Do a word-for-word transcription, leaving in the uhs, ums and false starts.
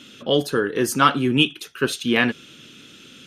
altar is not unique to Christianity.